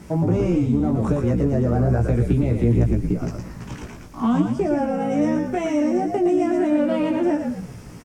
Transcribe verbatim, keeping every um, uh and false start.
Hombre y una mujer, ya tenía yo ganas de hacer cine de ciencia ficción. ¡Ay, qué barbaridad, Pedro! Ya tenía ganas de hacer